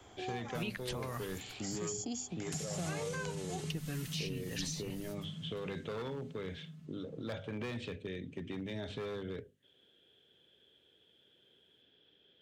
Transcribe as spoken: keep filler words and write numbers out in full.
Se decantó Victor. Pues sigue, sí, sí, sí, sigue trabajando que per uccidersi. Eh, diseños, sobre todo pues la, las tendencias que, que tienden a ser